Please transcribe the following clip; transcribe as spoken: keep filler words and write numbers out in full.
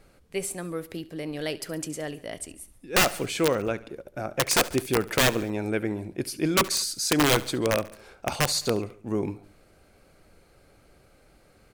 this number of people in your late twenties, early thirties? Yeah, for sure. Like, uh, except if you're traveling and living in, it's, it looks similar to a, a hostel room.